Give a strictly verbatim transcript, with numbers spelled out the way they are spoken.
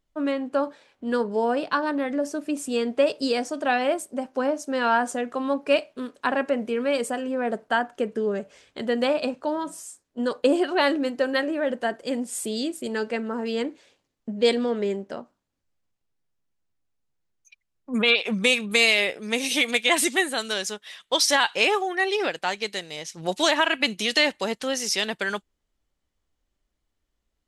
momento no voy a ganar lo suficiente y eso otra vez después me va a hacer como que mm, arrepentirme de esa libertad que tuve. ¿Entendés? Es como, s- no es realmente una libertad en sí, sino que más bien del momento. Me, me, me, me, me quedé así pensando eso. O sea, es una libertad que tenés. Vos podés arrepentirte después de tus decisiones, pero no